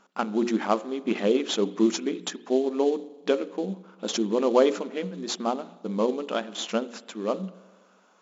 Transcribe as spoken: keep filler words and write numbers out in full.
And would you have me behave so brutally to poor Lord Delacour as to run away from him in this manner the moment I have strength to run?